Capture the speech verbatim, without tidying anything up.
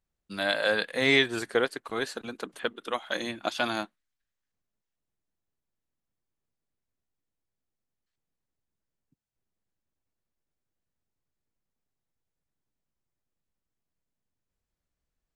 ايه الذكريات الكويسة اللي انت بتحب تروح ايه عشانها؟